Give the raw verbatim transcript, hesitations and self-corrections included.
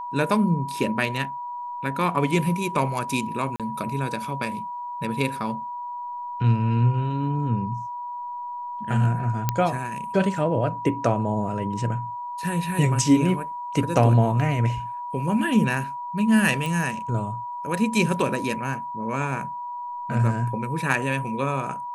แล้วต้องเขียนใบเนี้ยแล้วก็เอาไปยื่นให้ที่ตมจีนอีกรอบหนึ่งก่อนที่เราจะเข้าไปในประเทศเขาอืมอ่าอ่าฮะอ่าฮะก็ใช่ก็ที่เขาบอกว่าติดต่อมออะไรอย่างงี้ใช่ปะใช่ใช่อย่างจีนนี่บางทีเขาติดต่อเขาจะตรวจมอง่ายไหมผมว่าไม่นะไม่ง่ายไม่ง่ายหรอแต่ว่าที่จีนเขาตรวจละเอียดมากแบบว่าเหมือนแบบอ่าฮะผมเป็นผู้ชายใช่ไหมผมก็